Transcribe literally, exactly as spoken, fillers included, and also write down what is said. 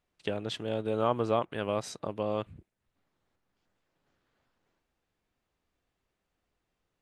Gar nicht mehr. Der Name sagt mir was, aber